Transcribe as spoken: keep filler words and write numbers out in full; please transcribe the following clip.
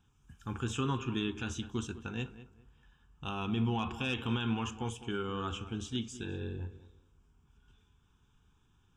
impressionnant tous les classicos cette année. Euh, mais bon, après, quand même, moi je pense que la Champions League, c'est